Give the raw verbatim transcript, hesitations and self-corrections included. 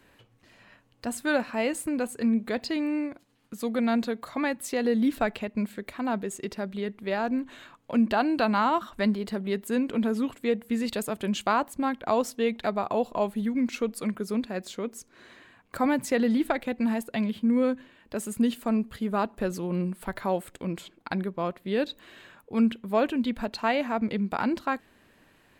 Das würde heißen, dass in Göttingen sogenannte kommerzielle Lieferketten für Cannabis etabliert werden und dann danach, wenn die etabliert sind, untersucht wird, wie sich das auf den Schwarzmarkt auswirkt, aber auch auf Jugendschutz und Gesundheitsschutz. Kommerzielle Lieferketten heißt eigentlich nur, dass es nicht von Privatpersonen verkauft und angebaut wird. Und Volt und die Partei haben eben beantragt,